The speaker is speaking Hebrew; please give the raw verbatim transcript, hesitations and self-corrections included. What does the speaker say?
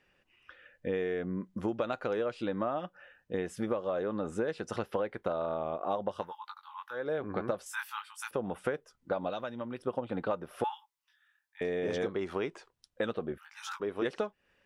והוא בנה קריירה שלמה סביב הרעיון הזה שצריך לפרק את הארבע חברות הגדולות האלה. הוא כתב ספר שהוא ספר מופת, גם עליו אני ממליץ בחום, שנקרא The Four. יש גם בעברית? אין אותו בעברית. יש אותו?